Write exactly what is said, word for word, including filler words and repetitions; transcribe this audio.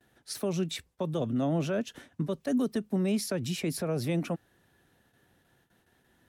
stworzyć podobną rzecz, bo tego typu miejsca dzisiaj coraz większą